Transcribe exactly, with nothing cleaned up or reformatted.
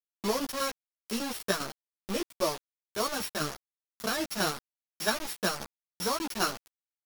Montag, Dienstag, Mittwoch, Donnerstag, Freitag, Samstag, Sonntag.